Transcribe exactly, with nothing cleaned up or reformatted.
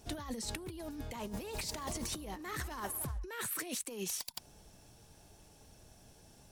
Duales Studium, dein Weg startet hier. Mach was, mach's richtig.